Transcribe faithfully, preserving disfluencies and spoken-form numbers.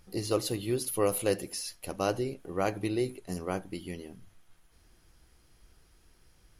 It is also used for athletics, kabaddi, rugby league and rugby union.